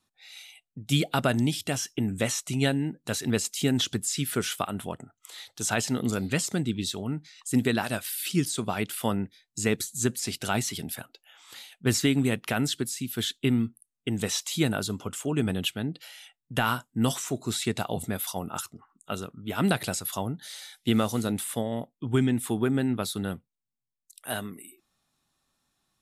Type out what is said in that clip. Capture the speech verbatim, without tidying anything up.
die aber nicht das Investieren, das Investieren spezifisch verantworten. Das heißt, in unserer Investmentdivision sind wir leider viel zu weit von selbst siebzig dreißig entfernt. Weswegen wir halt ganz spezifisch im Investieren, also im Portfolio-Management, da noch fokussierter auf mehr Frauen achten. Also wir haben da klasse Frauen. Wir haben auch unseren Fonds Women for Women, was so eine ähm,